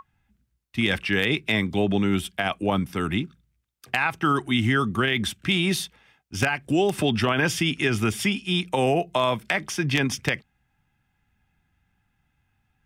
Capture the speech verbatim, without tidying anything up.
T F J, and Global News at one thirty. After we hear Greg's piece, Zach Wolf will join us. He is the C E O of Exigence Tech.